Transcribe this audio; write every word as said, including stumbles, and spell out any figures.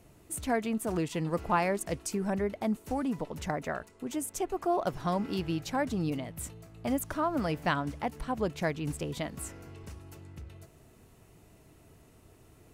This charging solution requires a two hundred forty volt charger, which is typical of home E V charging units and is commonly found at public charging stations.